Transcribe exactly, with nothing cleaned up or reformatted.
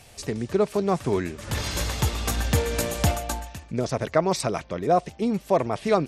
Este micrófono azul. Nos acercamos a la actualidad, información